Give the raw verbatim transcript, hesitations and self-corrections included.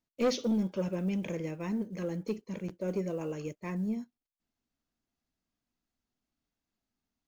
És un enclavament rellevant de l'antic territori de la Laietània.